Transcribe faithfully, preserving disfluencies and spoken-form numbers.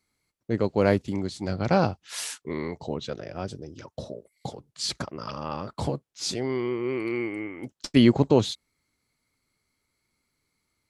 それがこうライティングしながら、うん、こうじゃない、ああじゃない、いや、こう、こっちかな、こっち、うーんっていうことをし